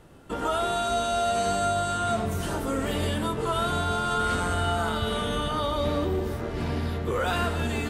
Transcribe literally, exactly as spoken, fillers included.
Hovering above, gravity